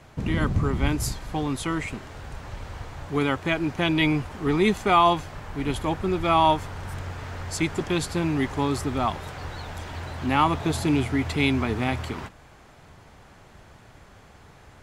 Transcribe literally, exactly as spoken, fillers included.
D R prevents full insertion. With our patent pending relief valve, we just open the valve, seat the piston, reclose the valve. Now the piston is retained by vacuum.